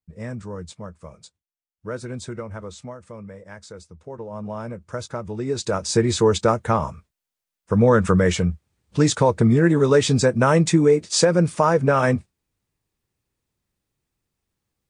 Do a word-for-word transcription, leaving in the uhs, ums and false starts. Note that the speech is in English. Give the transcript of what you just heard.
Android smartphones. Residents who don't have a smartphone may access the portal online at prescott villiers dot citysource dot com. For more information, please call Community Relations at nine two eight, seven five nine